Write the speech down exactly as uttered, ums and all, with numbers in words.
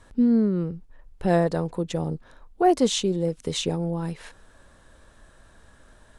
Hmm, purred Uncle John. Where does she live, this young wife?